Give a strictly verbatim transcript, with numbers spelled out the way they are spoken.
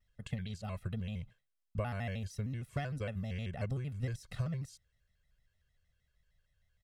opportunities offered to me by some new friends I've made. I believe this coming